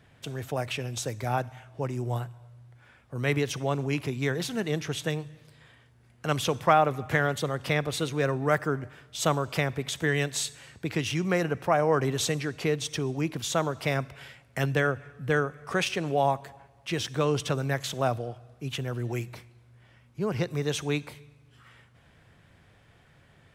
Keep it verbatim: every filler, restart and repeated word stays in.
some reflection and say, God, what do you want? Or maybe it's one week a year. Isn't it interesting? And I'm so proud of the parents on our campuses. We had a record summer camp experience because you made it a priority to send your kids to a week of summer camp, and their, their Christian walk just goes to the next level each and every week. You know what hit me this week?